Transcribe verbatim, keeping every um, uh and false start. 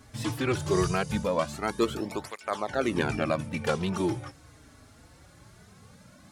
si virus corona di bawah seratus untuk pertama kalinya dalam tiga minggu.